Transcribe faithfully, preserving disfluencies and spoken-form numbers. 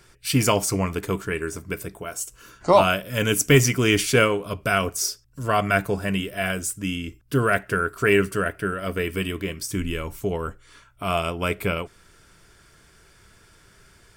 She's also one of the co-creators of Mythic Quest. Cool. Uh, and it's basically a show about Rob McElhenney as the director, creative director of a video game studio for, uh, like, uh,